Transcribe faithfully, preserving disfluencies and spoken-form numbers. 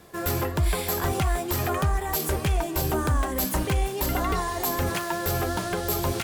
А я не пара, тебе не пара, тебе не пара.